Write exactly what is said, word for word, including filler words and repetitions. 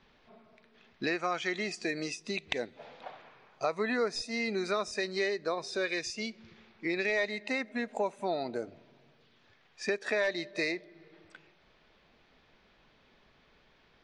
L'évangéliste mystique a voulu aussi nous enseigner dans ce récit une réalité plus profonde. Cette réalité